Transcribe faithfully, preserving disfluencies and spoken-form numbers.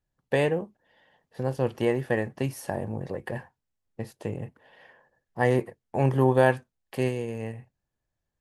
pero es una tortilla diferente y sabe muy rica. Este, hay un lugar que